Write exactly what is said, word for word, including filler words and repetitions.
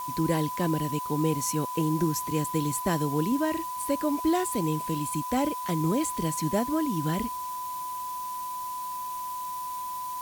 Cultural Cámara de Comercio e Industrias del Estado Bolívar se complacen en felicitar a nuestra ciudad Bolívar